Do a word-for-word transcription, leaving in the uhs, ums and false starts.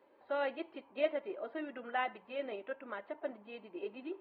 so ƴetti jeetati o sowi ɗum laabi jeenayyi tottuma capanɗe jeeɗiɗi e ɗiɗi